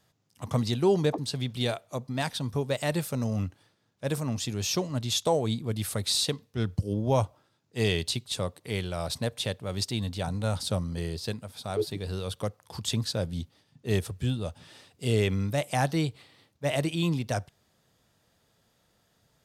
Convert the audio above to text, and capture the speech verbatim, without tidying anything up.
og komme i dialog med dem, så vi bliver opmærksom på, hvad er det for nogle, hvad er det for nogle situationer, de står i, hvor de for eksempel bruger øh, TikTok eller Snapchat, var vist en af de andre, som øh, Center for Cybersikkerhed også godt kunne tænke sig, at vi øh, forbyder. Øh, hvad er det, hvad er det egentlig, der